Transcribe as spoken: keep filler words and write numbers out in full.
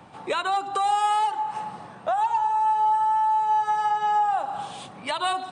Ya doktor! Aa! Ya doktor!